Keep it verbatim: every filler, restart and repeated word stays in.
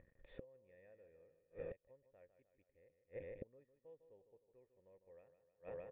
উচ্চ ন্যায়ালয়ৰ এখন চাৰ্কিট পিঠে ঊনৈছশ চৌসত্তৰ চনৰ পৰা